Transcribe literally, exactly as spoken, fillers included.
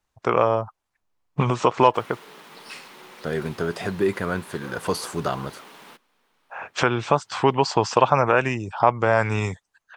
تبقى زفلطة كده. طيب انت بتحب ايه كمان في الفاست فود عامة؟ في الفاست فود، بص هو الصراحة أنا بقالي حبة يعني